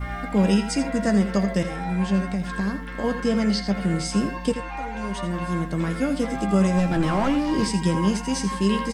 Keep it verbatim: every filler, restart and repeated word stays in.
Το κορίτσι που ήταν τότε, νομίζω δεκαεπτά, ότι έμενε σε κάποιο νησί και τολμούσε να βγει με το μαγιό γιατί την κοροϊδεύανε όλοι, οι συγγενείς της, οι φίλοι της.